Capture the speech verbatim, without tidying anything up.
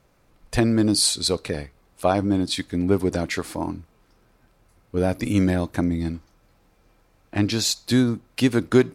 Ten minutes is okay. Five minutes you can live without your phone, without the email coming in. And just do, give a good